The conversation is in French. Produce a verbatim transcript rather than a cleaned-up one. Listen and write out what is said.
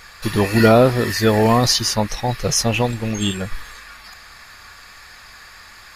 Rue de Roulave, zéro un, six cent trente à Saint-Jean-de-Gonville